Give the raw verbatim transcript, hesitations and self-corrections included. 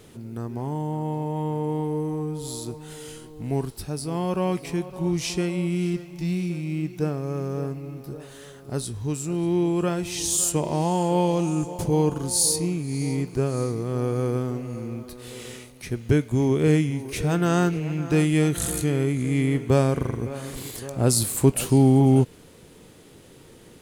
نماز مرتضی را که گوشه ای دیدند، از حضورش سؤال پرسیدند که بگو ای کننده خیبر از فتوح